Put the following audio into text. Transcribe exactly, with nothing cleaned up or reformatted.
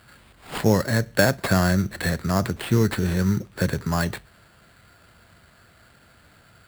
for at that time it had not occurred to him that it might